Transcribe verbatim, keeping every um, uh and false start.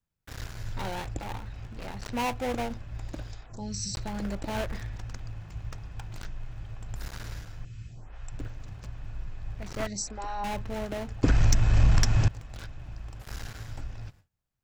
Alright, uh, yeah, small portal. Well, this is falling apart. I said a small portal.